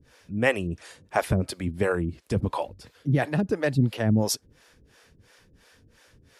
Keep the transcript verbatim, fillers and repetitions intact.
many have found to be very difficult. Yeah, not to mention camels.